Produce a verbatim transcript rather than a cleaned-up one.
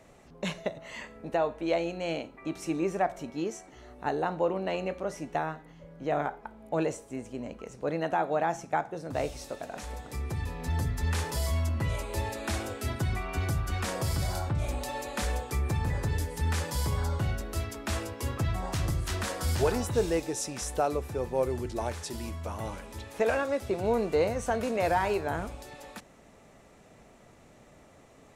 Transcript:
τα οποία είναι υψηλής ραπτικής, αλλά μπορούν να είναι προσιτά για όλες τις γυναίκες. Μπορεί να τα αγοράσει κάποιος, να τα έχει στο κατάστημα. What is the legacy Stella Theodorou would like to leave behind? Θέλω να με θυμούνται σαν την Νεράιδα